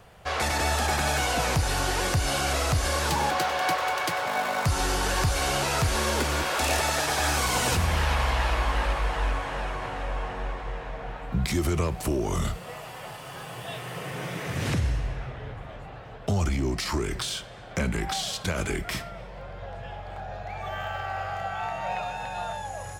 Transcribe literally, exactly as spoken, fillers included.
Give it up for Audiotricks and Ecstatic.